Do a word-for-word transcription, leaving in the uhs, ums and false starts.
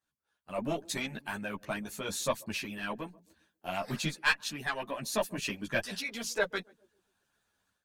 And I walked in, and they were playing the first Soft Machine album, uh, which is actually how I got in Soft Machine. Was going, did you just step in?